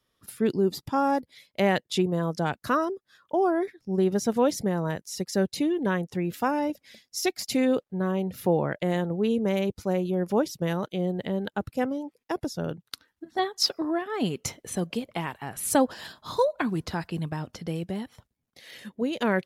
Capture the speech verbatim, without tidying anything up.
fruit loops pod at gmail dot com or leave us a voicemail at six oh two, nine three five, six two nine four, and we may play your voicemail in an upcoming episode. That's right. So get at us. So who are we talking about today, Beth? We are